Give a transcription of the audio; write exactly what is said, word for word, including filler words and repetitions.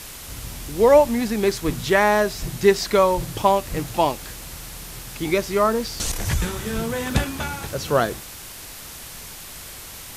World music mixed with jazz, disco, punk, and funk. Can you guess the artist? Do you remember? That's right.